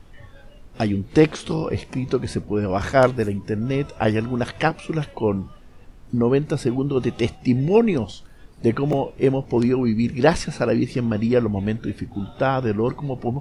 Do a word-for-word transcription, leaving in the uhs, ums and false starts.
Hay un texto escrito que se puede bajar de la internet, hay algunas cápsulas con noventa segundos de testimonios de cómo hemos podido vivir gracias a la Virgen María los momentos de dificultad, de dolor, cómo podemos